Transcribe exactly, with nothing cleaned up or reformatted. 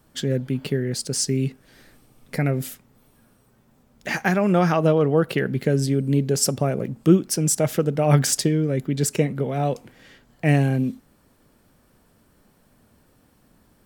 Actually, I'd be curious to see kind of, I don't know how that would work here, because you would need to supply like boots and stuff for the dogs too. Like we just can't go out and